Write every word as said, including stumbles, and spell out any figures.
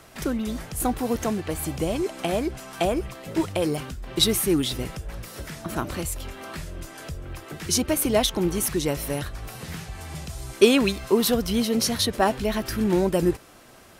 lui, sans pour autant me passer d'elle, elle, elle ou elle. Je sais où je vais. Enfin, presque. J'ai passé l'âge qu'on me dise ce que j'ai à faire. Et oui, aujourd'hui, je ne cherche pas à plaire à tout le monde, à me